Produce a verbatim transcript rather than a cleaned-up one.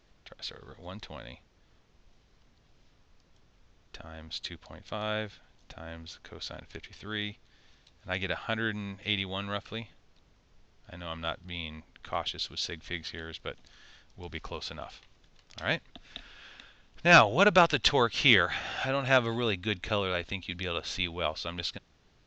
Try server one twenty times two point five times cosine of fifty-three, and I get one hundred eighty-one roughly. I know I'm not being cautious with sig figs here, but we'll be close enough. All right. Now, what about the torque here? I don't have a really good color that I think you'd be able to see well, so I'm just going